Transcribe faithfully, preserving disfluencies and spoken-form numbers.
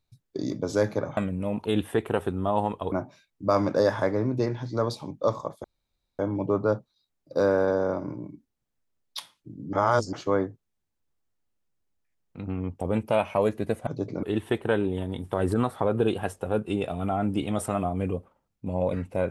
بذاكر او من النوم، ايه الفكرة في دماغهم او انا بعمل اي حاجه، ليه مضايقني حته إن انا بصحى متاخر. فاهم الموضوع ده؟ آم، بعزم شويه. مم، طب انت حاولت تفهم حته لما ايه الفكرة اللي يعني انتوا عايزين اصحى بدري هستفاد ايه، او انا عندي ايه مثلا اعمله؟ ما هو انت